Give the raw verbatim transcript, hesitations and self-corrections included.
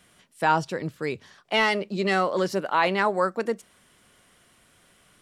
faster and free. And, you know, Elizabeth, I now work with a